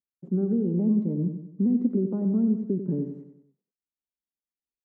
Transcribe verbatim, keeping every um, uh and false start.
marine engine, notably by minesweepers.